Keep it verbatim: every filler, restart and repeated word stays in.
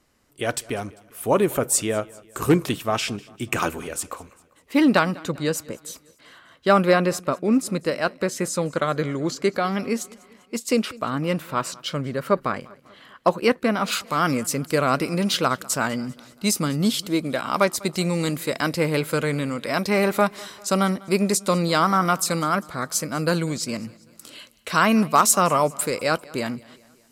Erdbeeren vor dem Verzehr gründlich waschen, egal woher sie kommen. Vielen Dank, Tobias Betz. Ja, und während es bei uns mit der Erdbeersaison gerade losgegangen ist, ist sie in Spanien fast schon wieder vorbei. Auch Erdbeeren aus Spanien sind gerade in den Schlagzeilen. Diesmal nicht wegen der Arbeitsbedingungen für Erntehelferinnen und Erntehelfer, sondern wegen des Doñana Nationalparks in Andalusien. Kein Wasserraub für Erdbeeren.